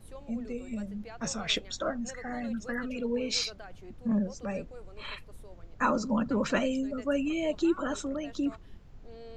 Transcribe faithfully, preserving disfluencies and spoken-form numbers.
And then I saw a ship start in the sky, and I was like, I made a wish. And it was like, I was going through a phase. I was like, yeah, keep hustling, keep